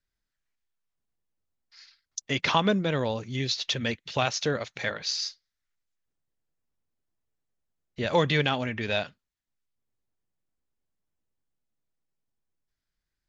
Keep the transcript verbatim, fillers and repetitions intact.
A common mineral used to make plaster of Paris. Yeah, or do you not want to do that?